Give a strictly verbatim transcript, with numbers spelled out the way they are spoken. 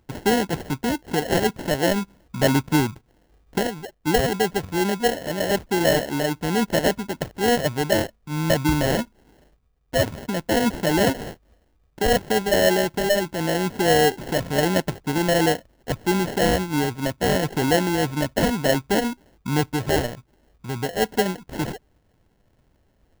עשינו את הציטוט של אריק שרון בליכוד. לא הרבה זוכרים את זה, אני הלכתי לעיתונים, קראתי את התחקיר, עבודה מדהימה. תוך שנתיים שלוש, תוך איזה כל העיתונאים שאחראים לתחקירים האלה, עשינו שם מיוזמתם, שלנו מיוזמתם, ועל כן מצוהר. ובעצם